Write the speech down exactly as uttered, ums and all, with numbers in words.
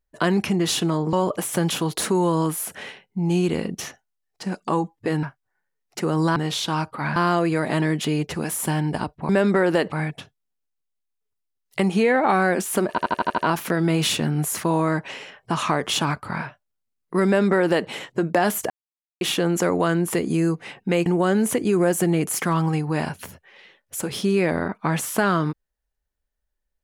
unconditional, essential tools needed to open, to allow this chakra, allow your energy to ascend upward. Remember that word. And here are some affirmations for the heart chakra. Remember that the best affirmations are ones that you make and ones that you resonate strongly with. So here are some.